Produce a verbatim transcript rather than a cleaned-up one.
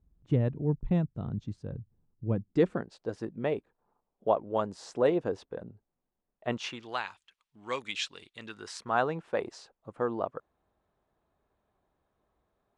Jed or Panthon, she said. What difference does it make what one's slave has been? And she laughed roguishly into the smiling face of her lover.